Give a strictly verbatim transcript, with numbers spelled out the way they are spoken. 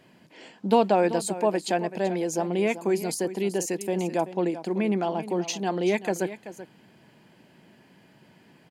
Dodao je da su povećane premije za mlijeko, iznose trideset pfeniga po litru. Minimalna količina mlijeka za